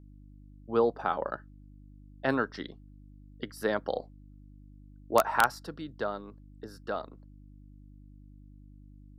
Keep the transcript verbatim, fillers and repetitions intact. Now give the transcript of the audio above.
willpower, energy. Example: what has to be done is done.